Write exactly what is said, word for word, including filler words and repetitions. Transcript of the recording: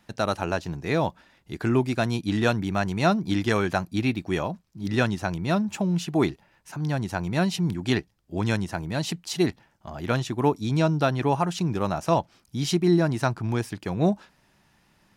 따라 달라지는데요. 이 근로기간이 일 년 미만이면 일 개월당 일 일이고요. 일 년 이상이면 총 십오 일, 삼 년 이상이면 십육 일, 오 년 이상이면 십칠 일, 어, 이런 식으로 이 년 단위로 하루씩 늘어나서 이십일 년 이상 근무했을 경우